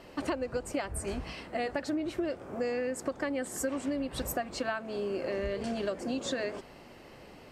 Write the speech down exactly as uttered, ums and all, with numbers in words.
lata negocjacji. Także mieliśmy spotkania z różnymi przedstawicielami linii lotniczych.